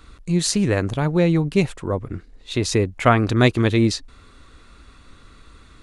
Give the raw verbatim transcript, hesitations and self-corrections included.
"You see then that I wear your gift, Robin," she said, trying to make him at ease.